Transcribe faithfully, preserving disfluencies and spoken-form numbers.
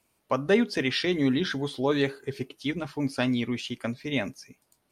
поддаются решению лишь в условиях эффективно функционирующей Конференции.